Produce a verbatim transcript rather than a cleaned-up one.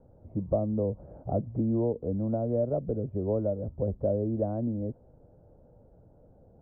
participando activo en una guerra, pero llegó la respuesta de Irán y es